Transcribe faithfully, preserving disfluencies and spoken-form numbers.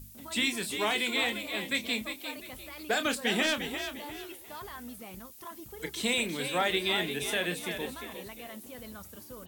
Jesus, Jesus riding in and thinking, that must be him. The king was riding in to set his people free.